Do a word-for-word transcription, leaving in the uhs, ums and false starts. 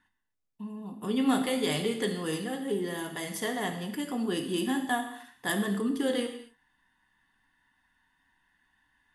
Ồ, ủa nhưng mà cái dạng đi tình nguyện đó thì là bạn sẽ làm những cái công việc gì hết ta? Tại mình cũng chưa đi.